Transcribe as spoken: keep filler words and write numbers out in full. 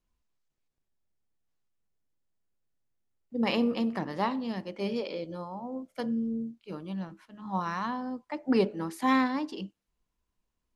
Nhưng mà em em cảm giác như là cái thế hệ nó phân, kiểu như là, phân hóa cách biệt nó xa ấy chị.